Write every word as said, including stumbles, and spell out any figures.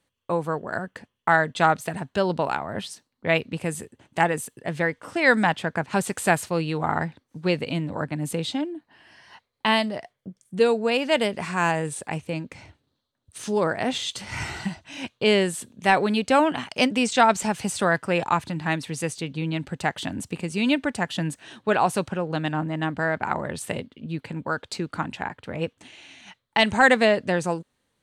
overwork are jobs that have billable hours, right? Because that is a very clear metric of how successful you are within the organization. And the way that it has, I think, flourished is that when you don't, and these jobs have historically oftentimes resisted union protections, because union protections would also put a limit on the number of hours that you can work to contract, right? And part of it, there's a